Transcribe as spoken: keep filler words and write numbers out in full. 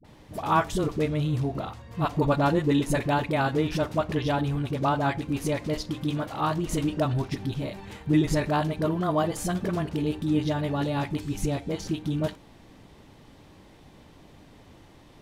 आठ सौ रुपये में ही होगा। आपको बता दें, दिल्ली सरकार के आदेश और पत्र जारी होने के बाद आरटीपीसीआर टेस्ट की कीमत आधी से भी कम हो चुकी है। दिल्ली सरकार ने कोरोना वायरस संक्रमण के लिए किए जाने वाले आरटीपीसीआर टेस्ट की कीमत